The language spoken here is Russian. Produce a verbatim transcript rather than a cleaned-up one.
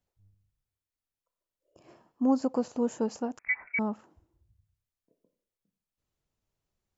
музыку слушаю сладких снов